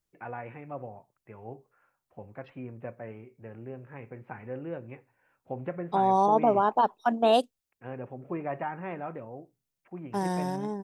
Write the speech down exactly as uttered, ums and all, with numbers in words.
อะไรให้มาบอกเดี๋ยวผมกับทีมจะไปเดินเรื่องให้เป็นสายเดินเรื่องเงี้ยผมจะเป็นอ๋อสายคุยแบบว่าแบบคอนเน็กเออเดี๋ยวผมคุยกับอาจารย์ให้แล้วเดี๋ยวผู้หญิงอ่ที่เป็นา